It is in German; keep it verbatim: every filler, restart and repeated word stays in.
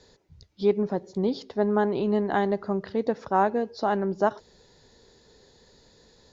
Jedenfalls nicht, wenn man ihnen eine konkrete Frage zu einem Sachverhalt stellt.